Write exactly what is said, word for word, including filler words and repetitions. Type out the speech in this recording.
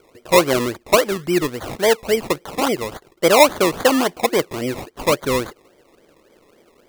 program is partly due to the slow pace of triangles, but also some more public ones, such as